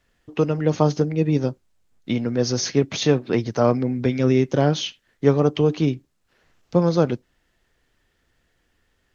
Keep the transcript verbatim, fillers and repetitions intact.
estou na melhor fase da minha vida. E no mês a seguir percebo, aí eu estava mesmo bem ali atrás e agora estou aqui. Pá, mas olha,